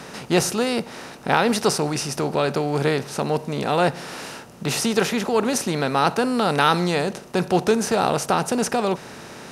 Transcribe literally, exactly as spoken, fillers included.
Jestli, já vím, že to souvisí s tou kvalitou hry samotný, ale když si ji trošičku odmyslíme, má ten námět, ten potenciál stát se dneska velký.